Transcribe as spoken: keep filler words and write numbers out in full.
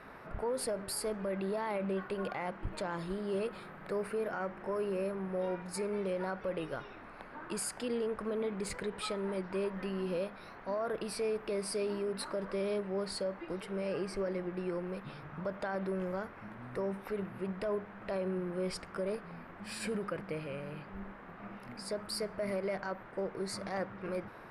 आपको सबसे बढ़िया एडिटिंग ऐप चाहिए तो फिर आपको ये मोबजिन लेना पड़ेगा। इसकी लिंक मैंने डिस्क्रिप्शन में दे दी है और इसे कैसे यूज़ करते हैं वो सब कुछ मैं इस वाले वीडियो में बता दूंगा। तो फिर विदाउट टाइम वेस्ट करे शुरू करते हैं। सबसे पहले आपको उस ऐप में